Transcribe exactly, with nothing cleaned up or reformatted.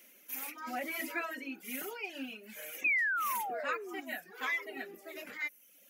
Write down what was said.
What is Rosie doing? Talk to him. Talk to him.